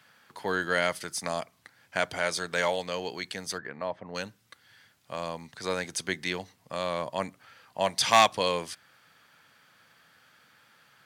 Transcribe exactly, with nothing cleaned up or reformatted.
choreographed. It's not haphazard. They all know what weekends they're getting off and when, because um, I think it's a big deal. Uh, on on top of